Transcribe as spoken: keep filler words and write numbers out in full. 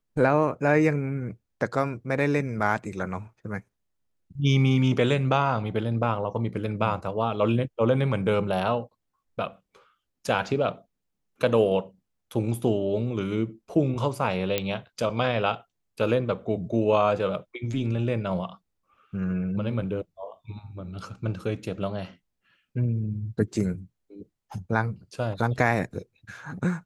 แล้วแล้วยังแต่ก็ไม่ได้เล่นบาสอีกแล้วเนาะใช่ไหมมีมีมีไปเล่นบ้างมีไปเล่นบ้างเราก็มีไปเล่นบ้างแต่อืมว่าเราเล่นเราเล่นได้เหมือนเดิมแล้วแบบจากที่แบบกระโดดสูงสูงหรือพุ่งเข้าใส่อะไรเงี้ยจะไม่ละจะเล่นแบบกอืมลัวๆจะแบบวิ่งวิ่งเล่นเล่นเอาอะอืมันไม่เหมือนเดิมมแล้วอะอืมมันมันมันเคยเจ็บแล้วไงอืมก็จริงร่างใช่ร่างกาย